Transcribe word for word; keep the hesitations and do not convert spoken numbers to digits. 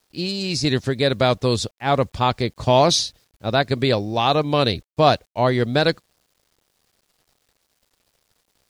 Easy to forget about those out-of-pocket costs. Now, that can be a lot of money, but are your medical